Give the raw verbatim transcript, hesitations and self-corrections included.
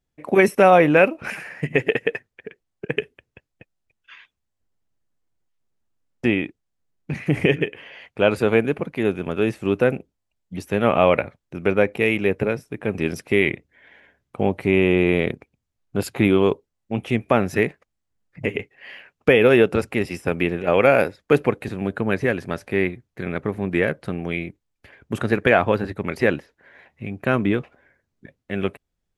Cuesta bailar. Sí. Claro, se ofende porque los demás lo disfrutan y usted no. Ahora, es verdad que hay letras de canciones que como que no escribo un chimpancé, pero hay otras que sí están bien elaboradas, pues porque son muy comerciales, más que tener una profundidad, son muy, buscan ser pegajosas y comerciales. En cambio, en lo que